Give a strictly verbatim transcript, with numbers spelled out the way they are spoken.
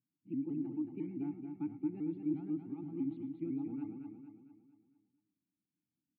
cincuenta por ciento partida destinada al trabajo de inspección laboral.